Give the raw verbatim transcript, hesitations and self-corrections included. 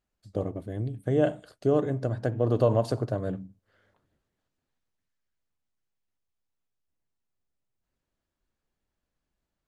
الدرجة، فاهمني؟ فهي اختيار انت محتاج برضه تقعد مع نفسك وتعمله.